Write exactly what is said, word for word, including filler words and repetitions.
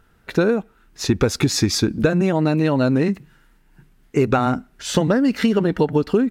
c'est parce que c'est ce, d'année en année en année, eh ben, sans même écrire mes propres trucs,